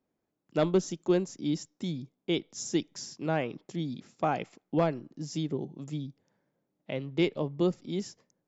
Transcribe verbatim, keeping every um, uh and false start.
Number sequence is T eight six nine three five one zero V and date of birth is